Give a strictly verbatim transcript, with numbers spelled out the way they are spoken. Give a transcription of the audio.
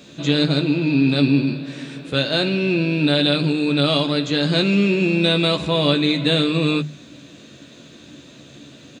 جهنم فأن له نار جهنم خالدا